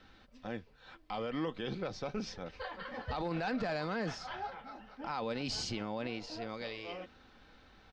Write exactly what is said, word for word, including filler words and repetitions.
Ay, a ver lo que es la salsa. Abundante además. Ah, buenísimo, buenísimo, qué bien.